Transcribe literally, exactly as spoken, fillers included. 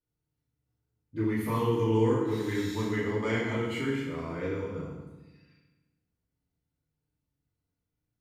Do we follow the Lord when we when we go back out of church? I don't know.